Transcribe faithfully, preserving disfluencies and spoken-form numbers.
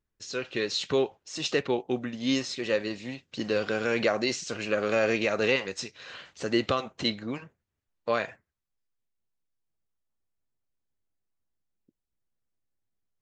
C'est sûr que je suis pas, si j'étais pour oublier ce que j'avais vu puis de re-regarder, c'est sûr que je le re-regarderais, mais tu sais, ça dépend de tes goûts, là. Ouais.